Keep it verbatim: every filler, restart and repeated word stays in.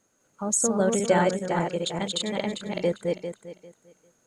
Also loaded baggage entered and permitted.